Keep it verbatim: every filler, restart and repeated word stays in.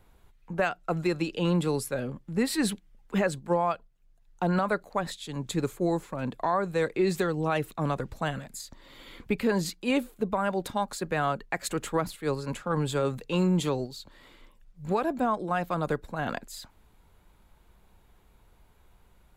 the, of the, the angels, though, this is has brought another question to the forefront. Are there, is there life on other planets? Because if the Bible talks about extraterrestrials in terms of angels, what about life on other planets?